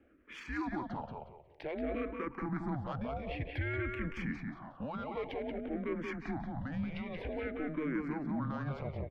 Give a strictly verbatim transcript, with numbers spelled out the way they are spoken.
시어버터, 장맛 닷컴에서 만든 히트 김치, 원효가 좋은 건강식품 메이준 생활건강에서 온라인 사전